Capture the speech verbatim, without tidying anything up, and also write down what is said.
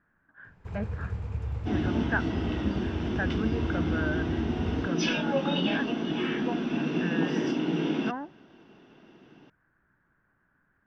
être, c'est comme ça. Ça donnait comme, euh, comme, euh, comme ça. Euh, non.